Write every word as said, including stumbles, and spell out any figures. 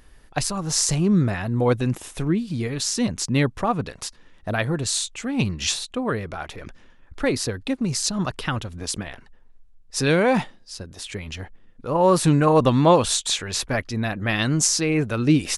I saw the same man more than three years since, near Providence, and I heard a strange story about him. Pray, sir, give me some account of this man." "Sir," said the stranger, "those who know the most respecting that man say the least.